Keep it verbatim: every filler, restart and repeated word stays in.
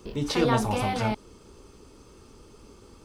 นี่เชื่อมาสองสามครั้ง